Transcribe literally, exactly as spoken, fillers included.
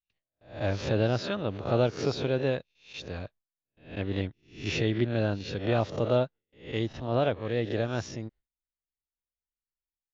E, federasyon da bu kadar kısa sürede işte ne bileyim bir şey bilmeden işte bir haftada eğitim alarak oraya giremezsin.